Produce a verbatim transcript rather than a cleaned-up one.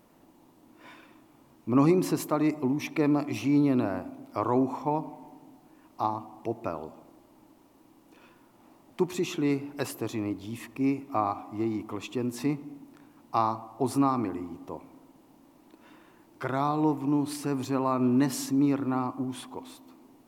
Mnohým se staly lůžkem žíněné roucho a popel. Tu přišly Esteřiny dívky a její kleštěnci a oznámili jí to. Královnu sevřela nesmírná úzkost.